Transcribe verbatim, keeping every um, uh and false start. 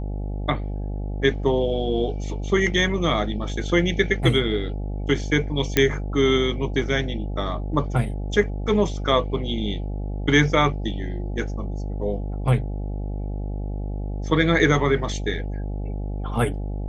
あ、えっと、そ、そういうゲームがありまして、それに出てくはい。る女子生徒の制服のデザインに似た、まあ、はい。チェックのスカートにブレザーっていうやつなんですけど、はい。それが選ばれまして、はい。